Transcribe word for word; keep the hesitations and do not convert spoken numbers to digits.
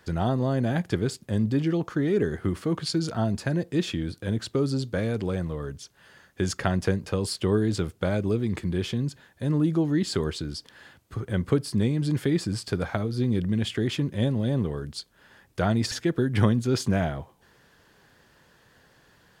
an online activist and digital creator who focuses on tenant issues and exposes bad landlords. His content tells stories of bad living conditions and legal resources, and puts names and faces to the housing administration and landlords. Donnie Skipper joins us now.